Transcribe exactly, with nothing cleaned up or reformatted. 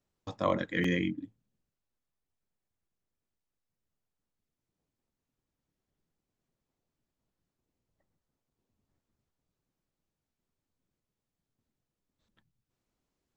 hasta ahora que vi de Ghibli.